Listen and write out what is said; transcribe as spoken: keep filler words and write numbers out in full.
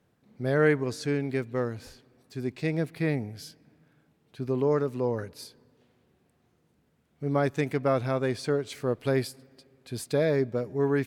Mary will soon give birth to the King of Kings, to the Lord of Lords. We might think about how they searched for a place to stay, but were